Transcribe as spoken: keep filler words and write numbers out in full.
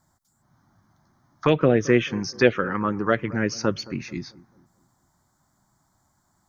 Vocalizations differ among the recognized subspecies.